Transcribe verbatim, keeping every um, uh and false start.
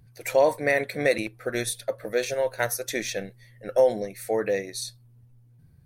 The twelve-man committee produced a provisional constitution in only four days.